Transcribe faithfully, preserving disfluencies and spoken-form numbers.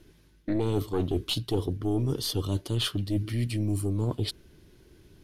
L'œuvre de Peter Bohm se rattache au début du mouvement expressionniste.